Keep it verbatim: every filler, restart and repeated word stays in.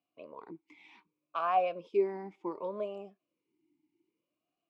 anymore. I am here for only